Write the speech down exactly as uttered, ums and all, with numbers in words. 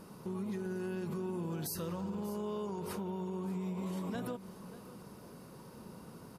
گل سراپویی